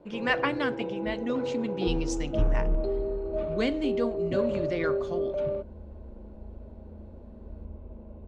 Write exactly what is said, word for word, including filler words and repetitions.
Thinking that, I'm not thinking that, no human being is thinking that. When they don't know you, they are cold.